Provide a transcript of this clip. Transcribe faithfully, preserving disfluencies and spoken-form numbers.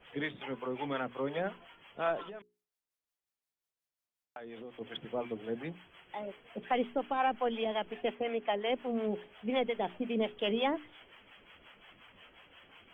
συγκρίσεις με προηγούμενα χρόνια. Α, για... εδώ το φεστιβάλ το Γλέντι. Ε, ευχαριστώ πάρα πολύ αγαπητέ Θέμη Καλέ που μου δίνετε αυτή την ευκαιρία.